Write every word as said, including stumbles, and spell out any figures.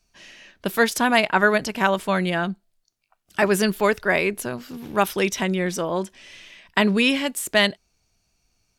The first time I ever went to California, I was in fourth grade, so roughly ten years old. And we had spent